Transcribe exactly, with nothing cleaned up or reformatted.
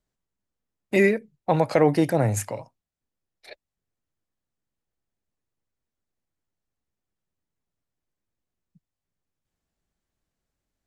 え、あんまカラオケ行かないんですか？